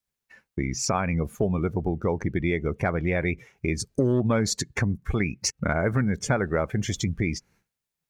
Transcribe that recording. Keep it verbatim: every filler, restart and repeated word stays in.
The signing of former Liverpool goalkeeper Diego Cavalieri is almost complete. Uh, over in the Telegraph, interesting piece.